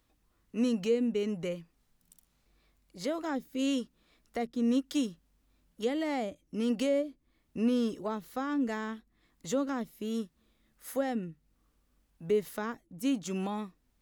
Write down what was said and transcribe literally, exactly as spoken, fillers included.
Ningembende geografi tekiniki yele ninge ni wafanga geografi fuem befa di jumo